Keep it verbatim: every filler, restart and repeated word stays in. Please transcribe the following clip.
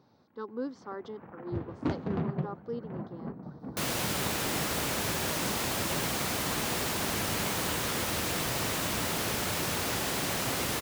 Don't move, Sergeant, or you will set your wound off bleeding again.